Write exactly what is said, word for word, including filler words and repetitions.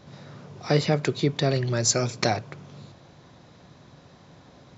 I have to keep telling myself that.